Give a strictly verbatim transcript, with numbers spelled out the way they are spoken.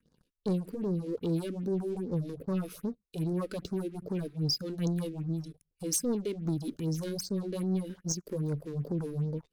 Enkulu eyo eya bbululu omukwafu eri wakati w'ebikola by'ensonda nnya bibiri. Ensonda ebbiri eza nsonda nnya zikomye ku nkulungo.